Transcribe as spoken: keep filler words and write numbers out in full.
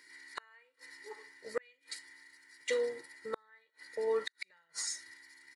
I went to my old class.